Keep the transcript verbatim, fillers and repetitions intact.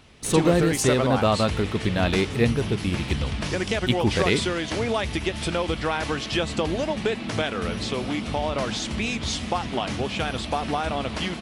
സ്വകാര്യ സേവന ദാതാക്കൾക്ക് പിന്നാലെ രംഗത്തെത്തിയിരിക്കുന്നു ഇക്കൂട്ടരെ.